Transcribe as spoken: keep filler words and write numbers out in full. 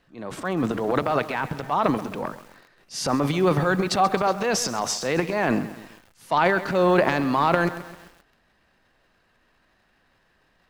you know, frame of the door? What about a gap at the bottom of the door? Some of you have heard me talk about this, and I'll say it again. Fire code and modern